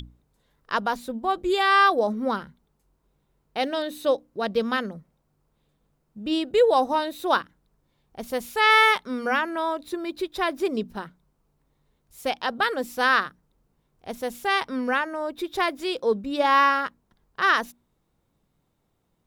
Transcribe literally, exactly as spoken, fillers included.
Abasobɔ biara wɔ ho a, ɛno nso wɔde ma no. Biribi wɔ hɔ nso a, ɛsɛ sɛ mmara no tumi twitwa gye nnipa. Sɛ ɛba no saa a, ɛsɛ sɛ mmara no twitwa gye obiara a